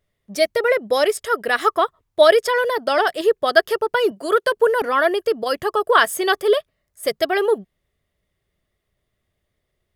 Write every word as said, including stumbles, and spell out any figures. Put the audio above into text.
ଯେତେବେଳେ ବରିଷ୍ଠ ଗ୍ରାହକ ପରିଚାଳନା ଦଳ ଏହି ପଦକ୍ଷେପ ପାଇଁ ଗୁରୁତ୍ୱପୂର୍ଣ୍ଣ ରଣନୀତି ବୈଠକକୁ ଆସିନଥିଲେ, ସେତେବେଳେ ମୁଁ